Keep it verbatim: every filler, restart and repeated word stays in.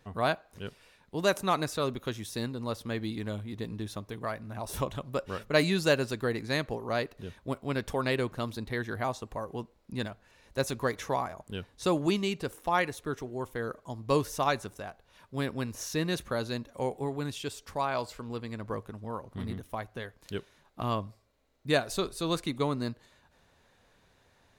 oh. right? Yep. Well, that's not necessarily because you sinned, unless maybe, you know, you didn't do something right and the house fell down. But right. but I use that as a great example, right? Yeah. When, when a tornado comes and tears your house apart, well, you know, that's a great trial. Yeah. So we need to fight a spiritual warfare on both sides of that. When when sin is present, or, or when it's just trials from living in a broken world, we mm-hmm. need to fight there. Yep. Um, yeah. So so let's keep going then.